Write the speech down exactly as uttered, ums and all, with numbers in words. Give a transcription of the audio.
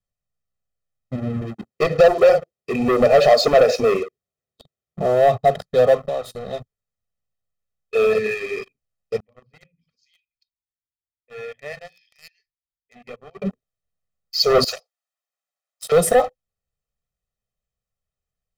مم، ايه الدولة اللي ملهاش عاصمة رسمية؟ اه، هات اختيارات بقى عشان ايه. آه، البرازيل، آه، غانا، اليابان، سويسرا. سويسرا.